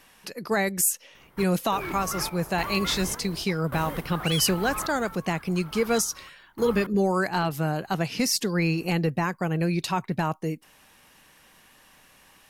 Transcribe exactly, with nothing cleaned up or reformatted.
Greg's, you know, thought process with uh, anxious to hear about the company. So let's start off with that. Can you give us a little bit more of a, of a history and a background? I know you talked about the